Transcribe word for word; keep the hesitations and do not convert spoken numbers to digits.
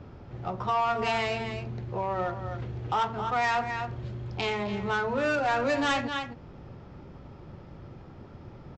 a card game or art and craft. And my real, I real nice.